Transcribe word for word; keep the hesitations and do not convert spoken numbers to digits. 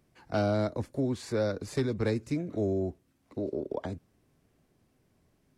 Uh, of course, uh, celebrating or, or, or